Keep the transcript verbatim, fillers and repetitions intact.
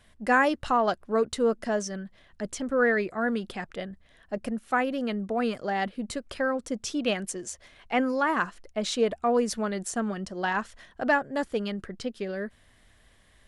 Guy Pollock wrote to a cousin, a temporary army captain, a confiding and buoyant lad who took Carol to tea dances and laughed, as she had always wanted someone to laugh, about nothing in particular.